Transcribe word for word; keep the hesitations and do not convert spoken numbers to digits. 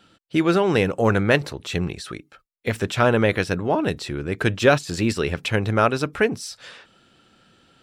He was only an ornamental chimney sweep. If the Chinamakers had wanted to, they could just as easily have turned him out as a prince.